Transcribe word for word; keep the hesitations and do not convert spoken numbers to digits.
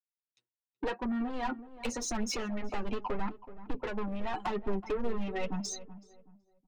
L'economia és essencialment agrícola i predomina el cultiu d'oliveres.